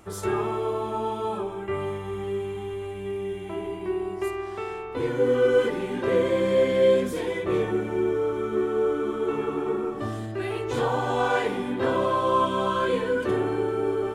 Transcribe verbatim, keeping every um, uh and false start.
stories. Beauty lives in you. Bring joy in all you do.